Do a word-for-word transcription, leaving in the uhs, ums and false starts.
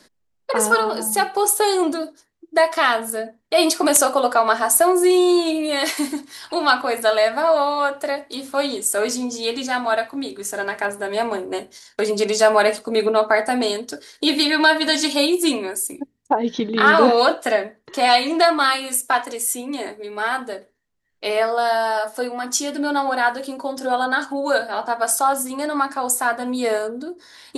Eles foram se Ah, apossando da casa. E a gente começou a colocar uma raçãozinha, uma coisa leva a outra, e foi isso. Hoje em dia ele já mora comigo, isso era na casa da minha mãe, né? Hoje em dia ele já mora aqui comigo no apartamento e vive uma vida de reizinho, assim. ai, que A lindo. outra, que é ainda mais patricinha, mimada, ela foi uma tia do meu namorado que encontrou ela na rua. Ela tava sozinha numa calçada miando.